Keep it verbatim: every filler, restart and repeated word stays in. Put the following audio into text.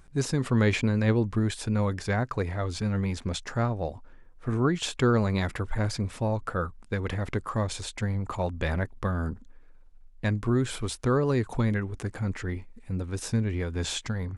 This information enabled Bruce to know exactly how his enemies must travel, for to reach Stirling after passing Falkirk they would have to cross a stream called Bannock Burn, and Bruce was thoroughly acquainted with the country in the vicinity of this stream.